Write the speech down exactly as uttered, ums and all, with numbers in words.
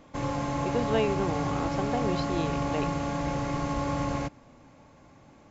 Because why you know uh, sometimes you see like